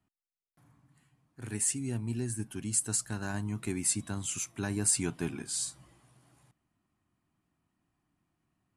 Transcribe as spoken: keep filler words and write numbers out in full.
Recibe a miles de turistas cada año que visitan sus playas y hoteles.